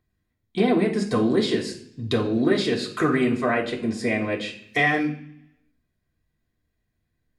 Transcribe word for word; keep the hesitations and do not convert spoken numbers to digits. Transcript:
Yeah, we had this delicious, delicious Korean fried chicken sandwich. And